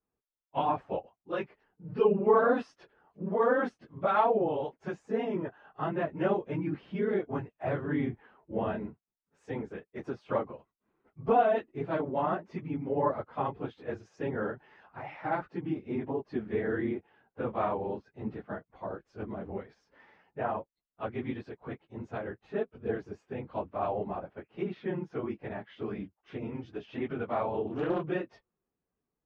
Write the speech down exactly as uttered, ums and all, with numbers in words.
awful. Like the worst, worst vowel to sing on that note, and you hear it when everyone sings it. It's a struggle. But if I want to be more accomplished as a singer, I have to be able to vary the vowels in different parts of my voice. Now, I'll give you just a quick insider tip. There's this thing called vowel modification, so we can actually change the shape of the vowel a little bit